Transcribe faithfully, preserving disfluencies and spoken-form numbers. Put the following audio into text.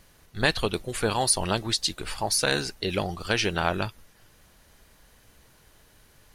Maître de conférences en linguistique française et langues régionales.